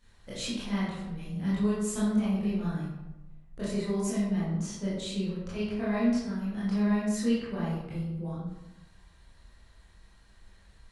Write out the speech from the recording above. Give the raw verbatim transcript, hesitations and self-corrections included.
that she cared for me and would someday be mine, but it also meant that she would take her own time and her own sweet way being won.